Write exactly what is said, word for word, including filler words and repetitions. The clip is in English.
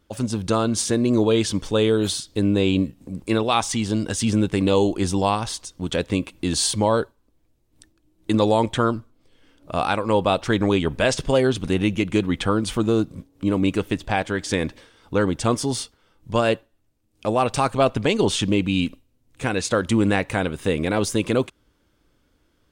Dolphins have done, sending away some players in they in a lost season, a season that they know is lost, which I think is smart in the long term. Uh, I don't know about trading away your best players, but they did get good returns for the, you know, Minkah Fitzpatricks and Laramie Tunsil's. But a lot of talk about the Bengals should maybe kind of start doing that kind of a thing. And I was thinking, okay,